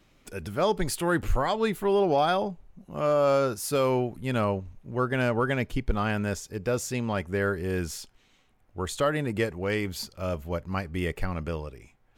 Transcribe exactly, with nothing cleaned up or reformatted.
a developing story probably for a little while. Uh, so, you know, we're gonna we're gonna keep an eye on this. It does seem like there is we're starting to get waves of what might be accountability.